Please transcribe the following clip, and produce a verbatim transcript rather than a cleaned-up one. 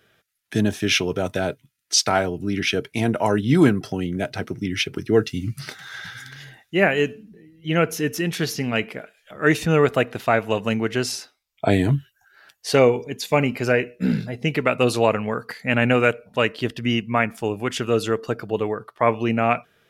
beneficial about that style of leadership? And are you employing that type of leadership with your team? Yeah, it, you know, it's, it's interesting. Like, are you familiar with like the five love languages? I am. So it's funny because I, I think about those a lot in work. And I know that like you have to be mindful of which of those are applicable to work. Probably not